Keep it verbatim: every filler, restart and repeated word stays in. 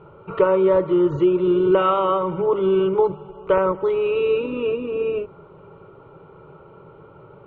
يجزي الله المتقين